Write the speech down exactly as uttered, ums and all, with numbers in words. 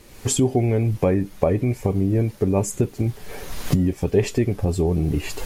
Untersuchungen bei beiden Familien belasteten die verdächtigen Personen nicht.